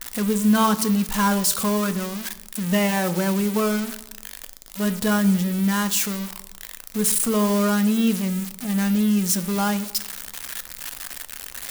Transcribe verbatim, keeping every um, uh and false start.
It was not any palace corridor, there where we were, but dungeon natural, with floor uneven and unease of light.